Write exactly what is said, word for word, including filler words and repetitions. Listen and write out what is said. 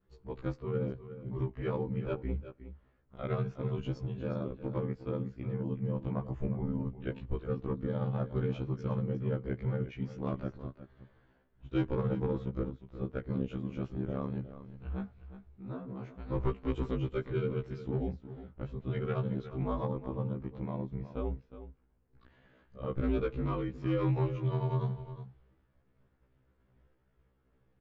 podcastové grupy alebo meetupy a reálne sa zúčastniť a pobaviť sa s inými ľuďmi o tom, ako fungujú, aký podcast robia, ako riešia sociálne médiá, aké majú čísla a takto. To je podľa mňa bolo super sa takého niečo zúčastniť reálne. Aha. No, no poč, počul som, že také veci sú, až som to niekde reálne neskúmal, ale podľa mňa by to malo zmysel. A pre mňa taký malý cieľ možno